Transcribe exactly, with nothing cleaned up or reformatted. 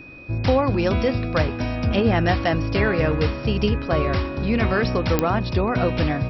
four-wheel disc brakes, A M F M stereo with C D player, universal garage door opener,